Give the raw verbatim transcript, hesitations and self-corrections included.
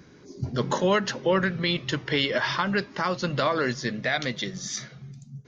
The court ordered me to pay a hundred thousand dollars in damages.